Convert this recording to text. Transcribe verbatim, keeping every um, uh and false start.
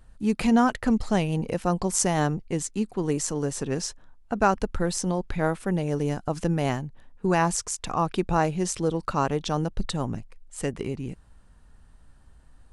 You cannot complain if Uncle Sam is equally solicitous about the personal paraphernalia of the man who asks to occupy his little cottage on the Potomac, said the idiot.